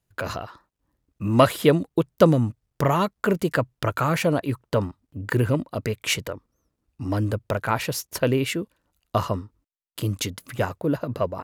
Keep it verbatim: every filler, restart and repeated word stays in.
कः मह्यम् उत्तमं प्राकृतिकप्रकाशनयुक्तं गृहम् अपेक्षितम्, मन्दप्रकाशस्थलेषु अहं किञ्चिद् व्याकुलः भवामि।